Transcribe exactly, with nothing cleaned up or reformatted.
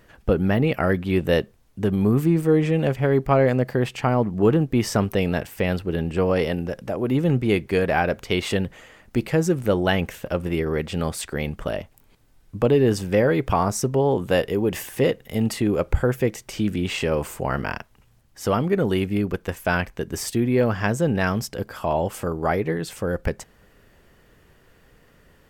but many argue that the movie version of Harry Potter and the Cursed Child wouldn't be something that fans would enjoy, and th- that would even be a good adaptation because of the length of the original screenplay. But it is very possible that it would fit into a perfect T V show format. So I'm going to leave you with the fact that the studio has announced a call for writers for a potential